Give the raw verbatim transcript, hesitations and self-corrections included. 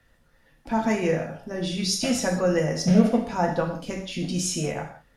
Par ailleurs, la justice angolaise n'ouvre pas d'enquête judiciaire.